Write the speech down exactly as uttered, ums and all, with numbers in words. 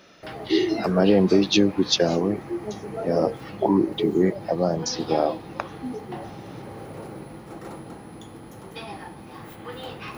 Amarembo y'igihugu cyawe yaguriwe abanzi bawe.